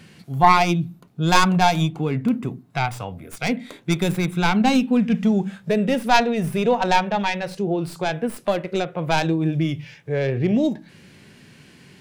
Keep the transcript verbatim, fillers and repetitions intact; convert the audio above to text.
while lambda equal to two. That's obvious, right? Because if lambda equal to two, then this value is zero, a lambda minus two whole square, this particular value will be uh, removed.